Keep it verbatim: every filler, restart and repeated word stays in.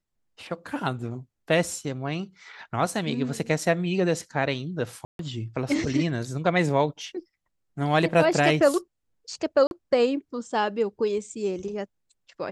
Chocado. Péssimo, hein? Nossa, amiga, e você Hum. quer ser amiga desse cara ainda? Fode pelas colinas, nunca mais volte. Não olhe Eu pra acho que é trás. pelo, acho que é pelo tempo, sabe? Eu conheci ele já, tipo,